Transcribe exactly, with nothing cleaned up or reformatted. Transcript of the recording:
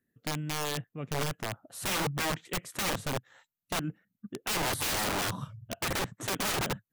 en, vad kan det heta? Soundbox extension till Amazon. till